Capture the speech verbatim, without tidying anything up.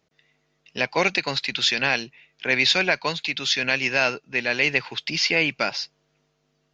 La Corte Constitucional revisó la constitucionalidad de la Ley de Justicia y Paz.